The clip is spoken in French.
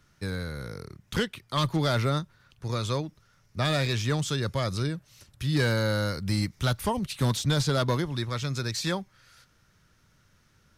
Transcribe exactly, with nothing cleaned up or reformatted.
euh, trucs encourageants pour eux autres. Dans la région, ça, il n'y a pas à dire. Puis euh, des plateformes qui continuent à s'élaborer pour les prochaines élections.